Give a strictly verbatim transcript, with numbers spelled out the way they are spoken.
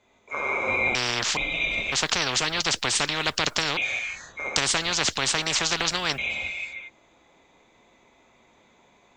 Eh, fue esa que dos años después salió la parte dos, tres años después, a inicios de los noventa.